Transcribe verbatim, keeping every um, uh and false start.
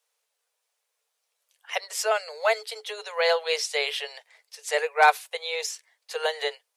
Henderson went into the railway station to telegraph the news to London.